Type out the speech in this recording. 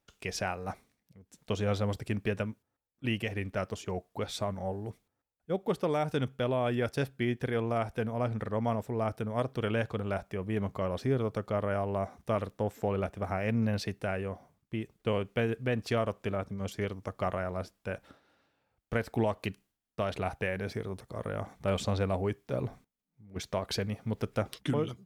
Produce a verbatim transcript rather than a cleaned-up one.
kesällä. Tosiaan semmoistakin pientä liikehdintää tuossa joukkueessa on ollut. Joukkueesta on lähtenyt pelaajia, Jeff Petri on lähtenyt, Alexander Romanov on lähtenyt, Artturi Lehkonen lähti jo viime kaudella siirtotakarajalla, Tar Toffoli lähti vähän ennen sitä jo, Ben Chiarotti lähti myös siirtotakarajalla ja sitten Brett Kulakki taisi lähteä ennen siirtotakarajaa, tai jossain siellä huitteella, muistaakseni. Mutta että Kyllä.